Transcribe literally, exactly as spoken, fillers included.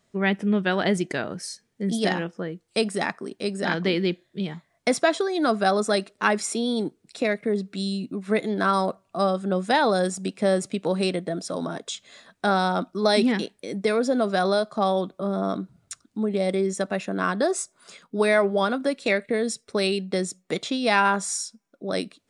write the novella as it goes instead yeah, of like exactly exactly uh, they they yeah especially in novellas. Like I've seen characters be written out of novellas because people hated them so much. Um, like yeah. it, there was a novella called um, Mulheres Apaixonadas, where one of the characters played this bitchy ass like